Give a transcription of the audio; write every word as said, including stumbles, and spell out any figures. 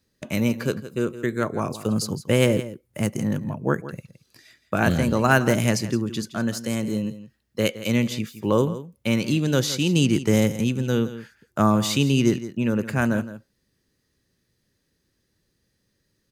and then couldn't figure out why I was feeling so bad at the end of my workday. But I think a lot of that has to do with just understanding that energy flow. And even though she needed that, and even though um, she needed, you know, to kind of